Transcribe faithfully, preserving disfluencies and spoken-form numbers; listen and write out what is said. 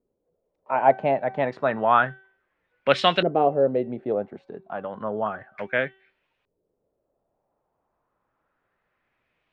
I, I can't I can't explain why, but something about her made me feel interested. I don't know why. Okay.